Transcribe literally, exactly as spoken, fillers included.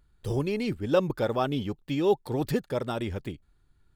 ધોનીની વિલંબ કરવાની યુક્તિઓ ક્રોધિત કરનારી હતી.